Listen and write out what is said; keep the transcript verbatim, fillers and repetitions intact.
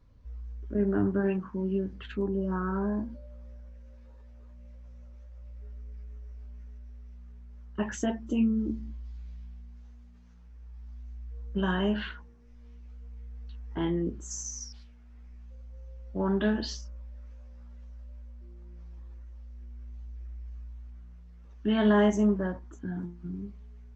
remembering who you truly are, accepting life and its wonders, realizing that um,